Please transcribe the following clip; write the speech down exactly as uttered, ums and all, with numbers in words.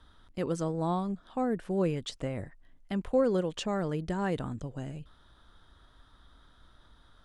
It was a long, hard voyage there, and poor little Charlie died on the way.